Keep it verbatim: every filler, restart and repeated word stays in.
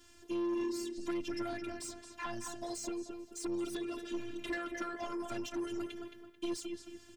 is Rage of Dragons has also similar thing of character or revenge story like is